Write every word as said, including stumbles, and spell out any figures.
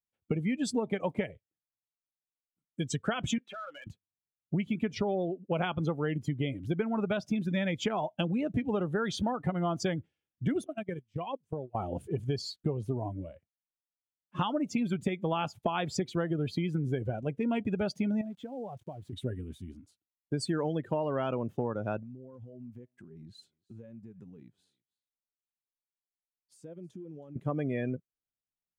But if you just look at, okay, it's a crapshoot tournament. We can control what happens over eighty-two games. They've been one of the best teams in the N H L, and we have people that are very smart coming on saying, Dubas might not get a job for a while if, if this goes the wrong way. How many teams would take the last five, six regular seasons they've had? Like, they might be the best team in the N H L the last five, six regular seasons. This year, only Colorado and Florida had more home victories than did the Leafs. seven two and one coming in.